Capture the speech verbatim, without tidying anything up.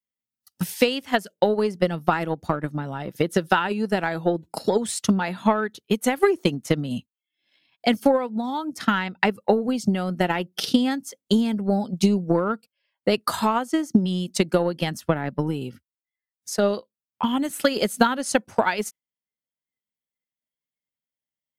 faith has always been a vital part of my life. It's a value that I hold close to my heart. It's everything to me. And for a long time, I've always known that I can't and won't do work that causes me to go against what I believe. So honestly, it's not a surprise.